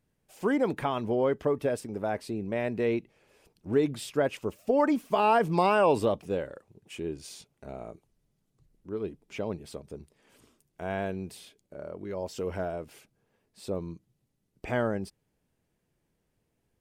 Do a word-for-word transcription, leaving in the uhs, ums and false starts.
Freedom Convoy protesting the vaccine mandate. Rigs stretch for forty-five miles up there, which is uh, really showing you something. And uh, we also have some parents